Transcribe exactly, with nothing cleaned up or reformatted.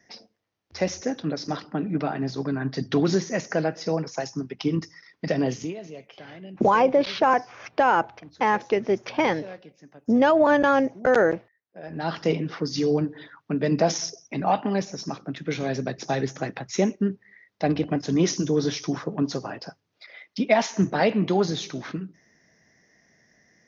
testet. Und das macht man über eine sogenannte Dosiseskalation. Das heißt, man beginnt mit einer sehr, sehr kleinen... Why the shot stopped after the tenth? No one on earth. Nach der Infusion. Und wenn das in Ordnung ist, das macht man typischerweise bei zwei bis drei Patienten, dann geht man zur nächsten Dosisstufe und so weiter. Die ersten beiden Dosisstufen